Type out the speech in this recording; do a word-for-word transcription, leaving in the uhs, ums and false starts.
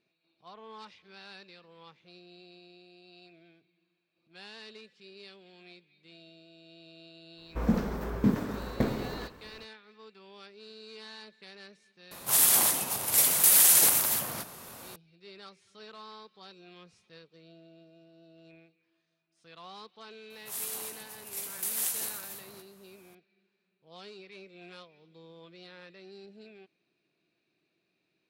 الرحمن الرحيم مالك يوم الدين إياك نعبد وإياك نستعين اهدنا الصراط المستقيم صراط الذين أنعمت عليهم غير المغضوب عليهم